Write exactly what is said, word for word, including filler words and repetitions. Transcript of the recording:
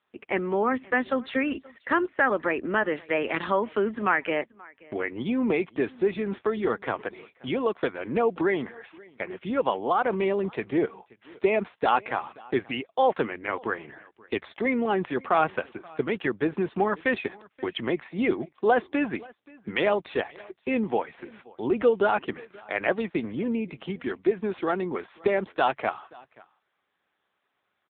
and more special treats. Come celebrate Mother's Day at Whole Foods Market. When you make decisions for your company, you look for the no-brainers. And if you have a lot of mailing to do, Stamps dot com is the ultimate no-brainer. It streamlines your processes to make your business more efficient, which makes you less busy. Mail checks, invoices, legal documents, and everything you need to keep your business running with Stamps dot com.